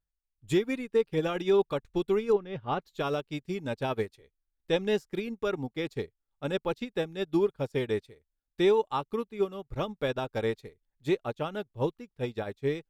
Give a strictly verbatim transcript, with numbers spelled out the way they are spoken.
જેવી રીતે ખેલાડીઓ કઠપૂતળીઓને હાથચાલાકીથી નચાવે છે, તેમને સ્ક્રીન પર મૂકે છે અને પછી તેમને દૂર ખસેડે છે, તેઓ આકૃતિઓનો ભ્રમ પેદા કરે છે જે અચાનક ભૌતિક થઈ જાય છે